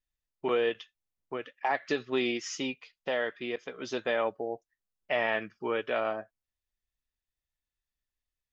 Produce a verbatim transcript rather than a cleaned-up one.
would would actively seek therapy if it was available, and would uh,